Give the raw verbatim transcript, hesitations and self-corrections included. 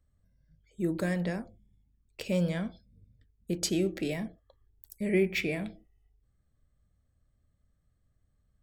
Uganda, Kenya, Ethiopia, Eritrea.